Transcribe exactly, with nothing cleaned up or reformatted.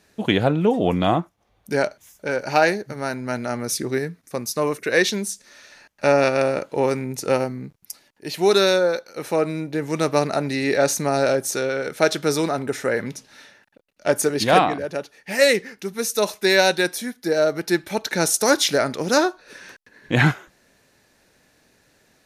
Juri, hallo, na? Ja, äh, hi, mein, mein Name ist Juri von Snowwolf Creations äh, und ähm, ich wurde von dem wunderbaren Andi erstmal als äh, falsche Person angeframed, als er mich ja. kennengelernt hat. Hey, du bist doch der, der Typ, der mit dem Podcast Deutsch lernt, oder? Ja.